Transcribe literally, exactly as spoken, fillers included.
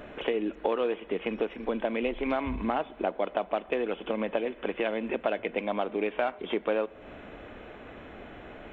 el oro de setecientos cincuenta milésimas más la cuarta parte de los otros metales, precisamente para que tenga más dureza y se pueda